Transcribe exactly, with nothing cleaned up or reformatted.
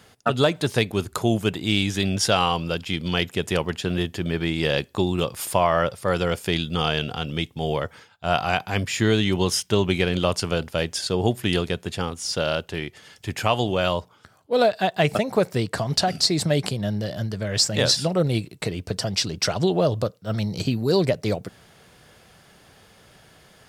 I'd like to think with COVID easing, Sam, that you might get the opportunity to maybe uh, go far further afield now and, and meet more. Uh, I, I'm sure you will still be getting lots of invites, so hopefully you'll get the chance uh, to to travel well. Well, I, I think with the contacts he's making and the and the various things, yes. not only could he potentially travel well, but I mean he will get the opportunity.